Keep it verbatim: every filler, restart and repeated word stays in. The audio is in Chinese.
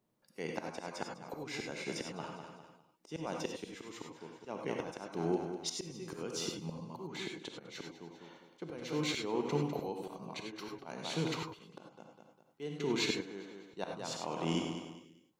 给大家讲故事的时间了。今晚建勋叔叔要给大家读《性格启蒙故事》这本书。这本书是由中国纺织出版社出品的，编著是杨小黎。